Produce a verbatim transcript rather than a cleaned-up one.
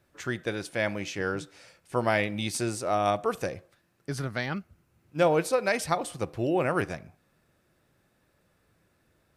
treat that his family shares for my niece's uh, birthday. Is it a van? No, it's a nice house with a pool and everything.